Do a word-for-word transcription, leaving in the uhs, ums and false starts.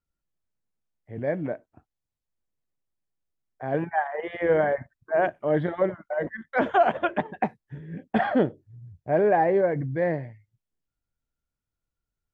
هلال لا. هل لعيبة؟ لا مش هقول لك. هل لعيبك ده